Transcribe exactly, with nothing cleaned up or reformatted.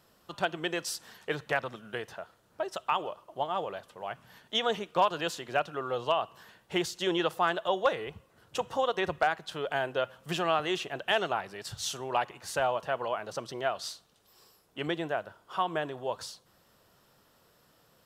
twenty minutes, it gets later. But it's an hour, one hour left, right? Even he got this exact result, he still need to find a way to pull the data back to and uh, visualization and analyze it through like Excel, Tableau, and something else. Imagine that. How many works?